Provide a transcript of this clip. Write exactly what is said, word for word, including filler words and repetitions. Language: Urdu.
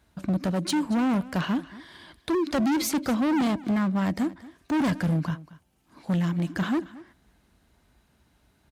متوجہ ہوا اور کہا تم طبیب سے کہو میں اپنا وعدہ پورا کروں گا۔ غلام نے کہا